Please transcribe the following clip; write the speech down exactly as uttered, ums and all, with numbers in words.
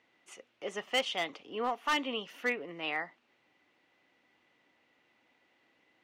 is efficient, you won't find any fruit in there.